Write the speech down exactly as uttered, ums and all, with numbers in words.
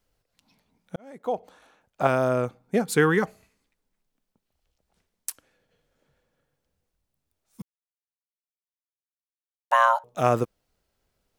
All right, cool. Uh, yeah, so here we go. Uh, the